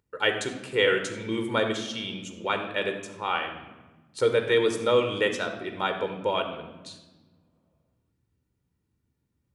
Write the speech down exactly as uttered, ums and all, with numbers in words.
I took care to move my machines one at a time, so that there was no let-up in my bombardment.